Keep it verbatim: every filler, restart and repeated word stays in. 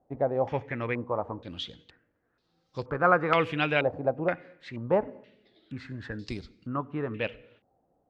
de ojos que no ven, corazón que no siente. Cospedal ha llegado al final de la legislatura sin ver y sin sentir. No quieren ver.